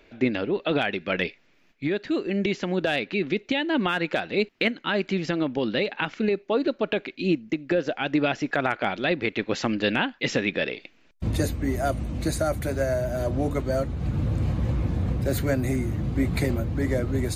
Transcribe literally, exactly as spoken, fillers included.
दिनहरू अगाडि बढे। यथु इन्डी समुदायकी वित्याना मारिकाले एनआईटीभीसँग बोल्दै आफूले पहिलो पटक यी दिग्गज आदिवासी कलाकारलाई भेटेको सम्झना यसरी गरे। Just be up, just after the uh, walkabout, that's when he became a bigger, bigger